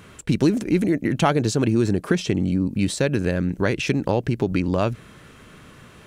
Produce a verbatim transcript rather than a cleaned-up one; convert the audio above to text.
people, even, even you're, you're talking to somebody who isn't a Christian and you, you said to them, right, shouldn't all people be loved?